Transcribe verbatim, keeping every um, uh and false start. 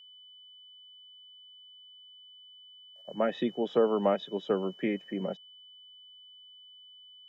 MySQL Server, MySQL Server, P H P, MySQL.